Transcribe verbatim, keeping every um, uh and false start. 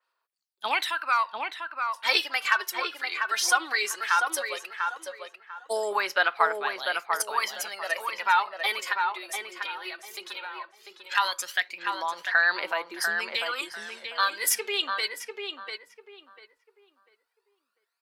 I want to talk about. I want to talk about how you can make habits work for you. For some reason, habits of like habits of like always been a part of my life. It's always been something that I think about. Anytime I'm doing something daily, I'm thinking about how that's affecting me long term if I do something daily. Um, this could be big. This could be big. This could be big.